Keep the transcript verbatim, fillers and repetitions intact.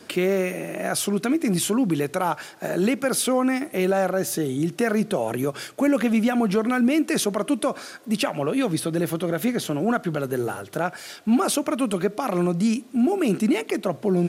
che è assolutamente indissolubile tra eh, le persone e la R S I, il territorio, quello che viviamo giornalmente e soprattutto, diciamolo, io ho visto delle fotografie che sono una più bella dell'altra, ma soprattutto che parlano di momenti neanche troppo lontani